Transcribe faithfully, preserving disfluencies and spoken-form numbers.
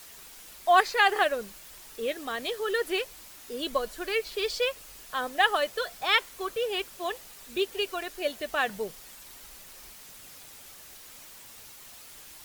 অসাধারণ! এর মানে হলো যে এই বছরের শেষে আমরা হয়তো এক কোটি হেডফোন বিক্রি করে ফেলতে পারবো।